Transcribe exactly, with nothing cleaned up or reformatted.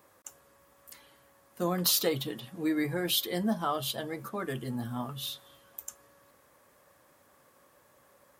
Thorne stated, "We rehearsed in the house and recorded in the house".